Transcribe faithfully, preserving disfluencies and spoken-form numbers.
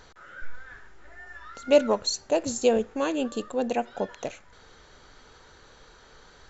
sberbox как сделать маленький квадрокоптер